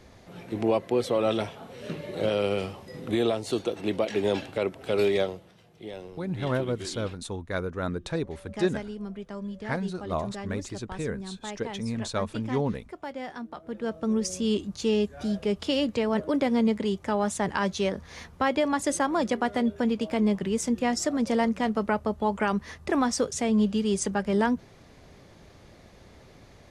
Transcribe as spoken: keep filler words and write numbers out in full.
Ibu bapa seolah-olah uh, dia langsung tak terlibat dengan perkara-perkara yang When, however, the servants all gathered round the table for dinner, Hans at last made his appearance, stretching himself and yawning. Kepada empat puluh dua pengerusi J tiga K Dewan Undangan Negeri Kawasan Argyll. Pada masa sama, Jabatan Pendidikan Negeri sentiasa menjalankan beberapa program termasuk sayangi diri sebagai langkah